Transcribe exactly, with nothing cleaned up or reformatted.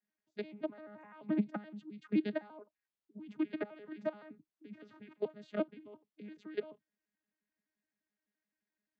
See, no matter how many times we tweet it out, we tweet it out every time because we want to show people it's real.